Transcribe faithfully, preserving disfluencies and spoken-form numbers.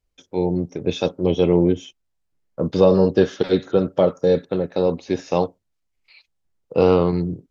Vou meter, deixar de Tomás Araújo, apesar de não ter feito grande parte da época naquela posição.